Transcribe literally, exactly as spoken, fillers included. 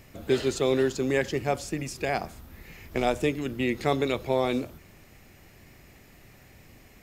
business owners, and we actually have city staff. And I think it would be incumbent upon